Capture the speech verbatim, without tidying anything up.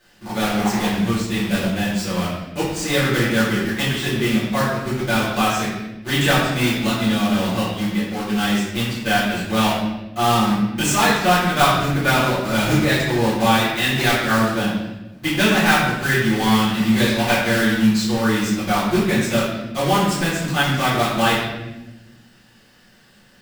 About once again hosting that event, so I uh, hope to see everybody there. But if you're interested in being a part of the Hookah Classic, reach out to me, let me know, and I'll help you get organized into that as well. Um, besides talking about Hookah Battle, uh, Hookah Expo Worldwide and the After Hours event, because I have the three of you on, and you guys all have very unique stories about hookah and stuff, I wanted to spend some time to talk about life